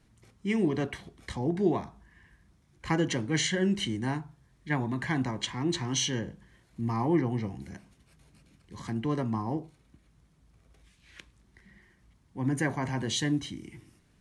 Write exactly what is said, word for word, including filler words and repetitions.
鹦鹉的头部啊，它的整个身体呢，让我们看到常常是毛茸茸的，有很多的毛。我们再画它的身体，